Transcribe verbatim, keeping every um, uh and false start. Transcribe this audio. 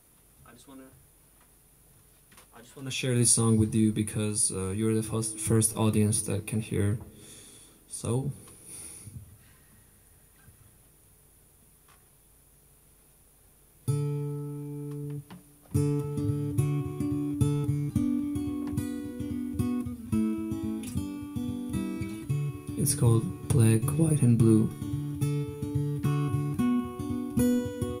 I just wanna, I just wanna share this song with you because uh, you're the first first audience that can hear. So. It's called Black, White and Blue.